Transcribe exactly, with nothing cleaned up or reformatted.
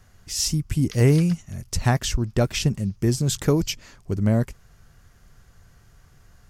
C P A and a tax reduction and business coach with American